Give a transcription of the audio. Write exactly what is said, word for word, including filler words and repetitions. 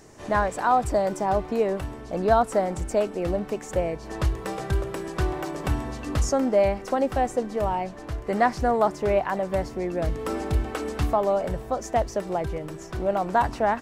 Now it's our turn to help you and your turn to take the Olympic stage. Sunday, twenty-first of July, the National Lottery Anniversary Run. Follow in the footsteps of legends. Run on that track